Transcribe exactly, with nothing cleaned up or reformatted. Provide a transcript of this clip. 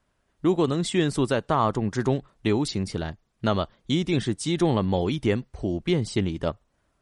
如果能迅速在大众之中流行起来，那么一定是击中了某一点普遍心理的。